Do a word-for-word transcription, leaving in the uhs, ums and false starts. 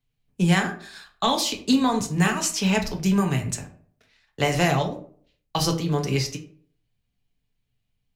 Ja, als je iemand naast je hebt op die momenten. Let wel, als dat iemand is die